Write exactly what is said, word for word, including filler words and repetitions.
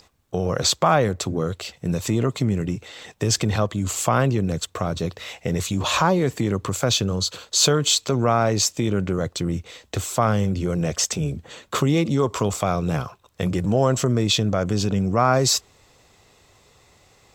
or aspire to work in the theater community, this can help you find your next project. And if you hire theater professionals, search the Rise Theater directory to find your next team. Create your profile now and get more information by visiting Rise